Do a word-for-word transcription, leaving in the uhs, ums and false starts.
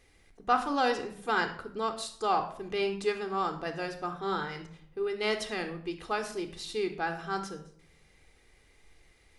The buffaloes in front could not stop from being driven on by those behind, who in their turn would be closely pursued by the hunters.